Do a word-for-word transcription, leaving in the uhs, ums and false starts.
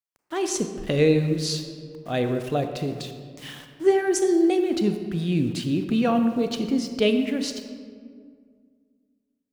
I suppose, I reflected, there is a limit of beauty beyond which it is dangerous to